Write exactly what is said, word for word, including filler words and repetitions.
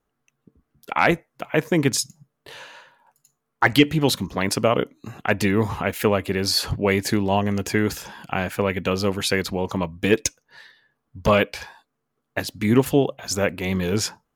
I I think it's. I get people's complaints about it. I do. I feel like it is way too long in the tooth. I feel like it does overstay its welcome a bit. But as beautiful as that game is,